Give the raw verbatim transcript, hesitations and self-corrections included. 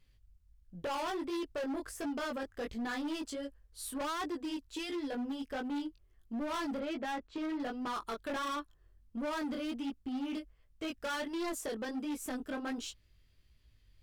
डौल दी प्रमुख संभावत कठनाइयें च सोआद दी चिर लम्मी कमी, मुहांदरे दा चिर लम्मा अकड़ाऽ, मुहांदरे दी पीड़ ते कार्निया सरबंधी संक्रमण शामल न।